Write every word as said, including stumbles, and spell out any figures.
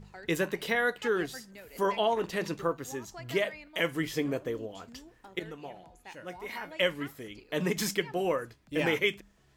is that the characters, for all intents and purposes, get everything that they want in the mall. Sure. Like, they have everything, and they just get bored, yeah. and they hate